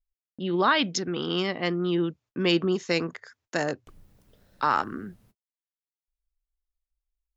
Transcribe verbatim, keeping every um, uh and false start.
you lied to me and you made me think that, um